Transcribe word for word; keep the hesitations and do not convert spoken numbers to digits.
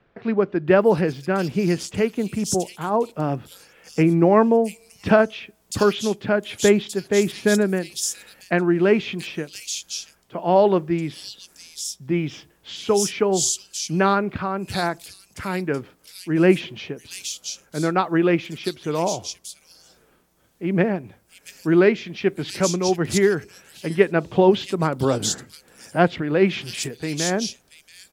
exactly what the devil has done. He has taken people out of a normal touch, personal touch, face-to-face sentiment and relationship to all of these, these social, non-contact kind of relationships. And they're not relationships at all. Amen. Relationship is coming over here and getting up close to my brother. That's relationship. Amen.